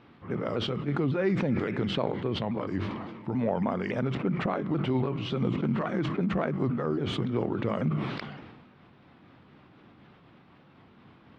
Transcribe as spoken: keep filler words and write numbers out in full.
because they think they can sell it to somebody for more money. And it's been tried with tulips, and it's been tried, it's been tried with various things over time.